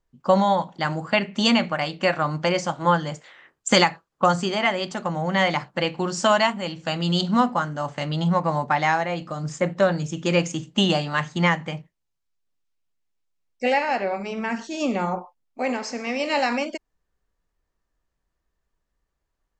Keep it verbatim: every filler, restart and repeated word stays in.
cómo la mujer tiene por ahí que romper esos moldes. Se la considera, de hecho, como una de las precursoras del feminismo, cuando feminismo como palabra y concepto ni siquiera existía, imagínate. Claro, me imagino. Bueno, se me viene a la mente